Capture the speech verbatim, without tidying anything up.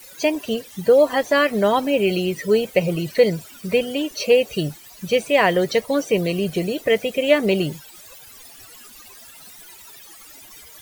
बच्चन की दो हज़ार नौ में रिलीज हुई पहली फिल्म दिल्ली छह थी, जिसे आलोचकों से मिली जुली प्रतिक्रिया मिली।